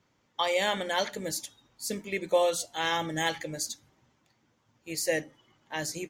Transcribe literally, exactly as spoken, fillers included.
"I am an alchemist simply because I am an alchemist," he said as he